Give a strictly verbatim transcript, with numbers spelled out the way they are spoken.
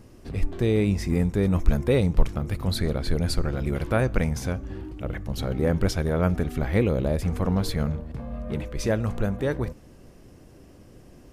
Este incidente nos plantea importantes consideraciones sobre la libertad de prensa, la responsabilidad empresarial ante el flagelo de la desinformación y en especial nos plantea cuestiones